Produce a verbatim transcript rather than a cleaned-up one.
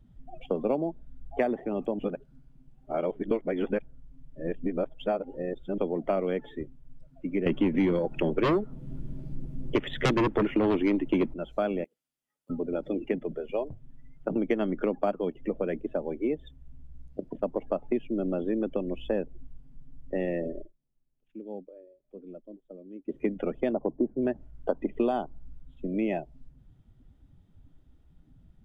στον δρόμο και άλλες καινοτόμες. Άρα ο Φίλος Βαγγελιστέ στη Βασψάρ στην το Βολτάρο έξι την Κυριακή δύο Οκτωβρίου. Και φυσικά επειδή πολλής λόγος γίνεται και για την ασφάλεια των ποδηλατών και των πεζών, θα έχουμε και ένα μικρό πάρκο κυκλοφοριακής αγωγής, όπου θα προσπαθήσουμε μαζί με τον ΟΣΕΔ, ε, λίγο ε, ποδηλατών της Θεσσαλονίκης και την Τροχέα, να φωτίσουμε τα τυφλά σημεία